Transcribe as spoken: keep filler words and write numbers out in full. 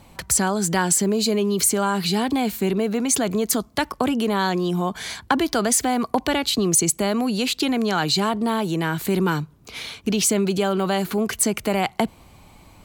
Psal, zdá se mi, že není v silách žádné firmy vymyslet něco tak originálního, aby to ve svém operačním systému ještě neměla žádná jiná firma. Když jsem viděl nové funkce, které Apple